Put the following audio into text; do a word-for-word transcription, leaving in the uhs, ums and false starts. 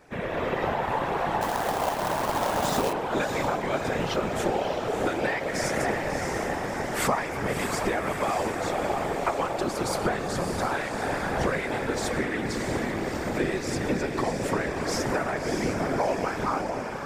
So let me have your attention for the next five minutes thereabouts. I want us to spend some time praying in the Spirit. This is a conference that I believe with all my heart